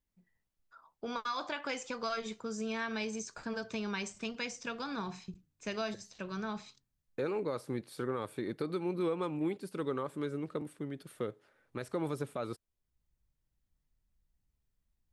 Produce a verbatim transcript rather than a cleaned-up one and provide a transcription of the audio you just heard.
Uma outra coisa que eu gosto de cozinhar, mas isso quando eu tenho mais tempo, é estrogonofe. Você gosta de estrogonofe? Eu não gosto muito de estrogonofe. E todo mundo ama muito estrogonofe, mas eu nunca fui muito fã. Mas como você faz?